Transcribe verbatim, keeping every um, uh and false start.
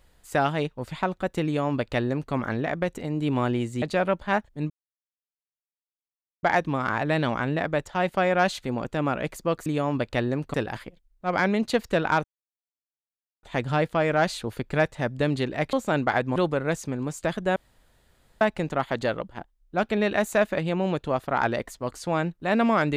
ساهي، وفي حلقة اليوم بكلمكم عن لعبة اندي ماليزي أجربها من بعد ما أعلنوا عن لعبة هاي فاي رش في مؤتمر إكس بوكس. اليوم بكلمكم الأخير. طبعا من شفت العرض حق هاي فاي رش وفكرتها بدمج الأكشن خصوصا بعد مطلوب الرسم المستخدم كنت راح أجربها، لكن للأسف هي مو متوفرة على إكس بوكس ون لأنه ما عندي